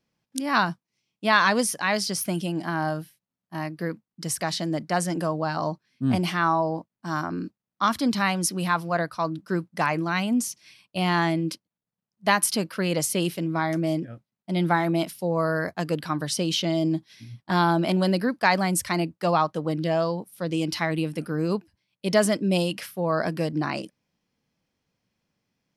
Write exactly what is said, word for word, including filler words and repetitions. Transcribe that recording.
Yeah. Yeah. I was, I was just thinking of a group discussion that doesn't go well mm. and how um, oftentimes we have what are called group guidelines, and that's to create a safe environment, yep. an environment for a good conversation. Mm. Um, and when the group guidelines kind of go out the window for the entirety of the group, it doesn't make for a good night.